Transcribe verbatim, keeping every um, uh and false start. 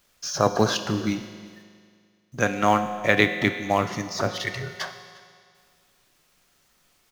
supposed to be the non-addictive morphine substitute.